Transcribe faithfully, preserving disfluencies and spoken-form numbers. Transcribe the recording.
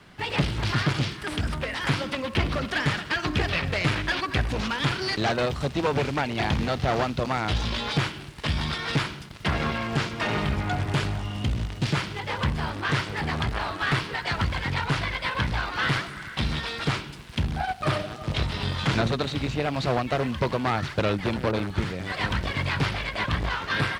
La de Objetivo Birmania, No te aguanto más. Nosotros sí quisiéramos aguantar un poco más, pero el tiempo lo impide.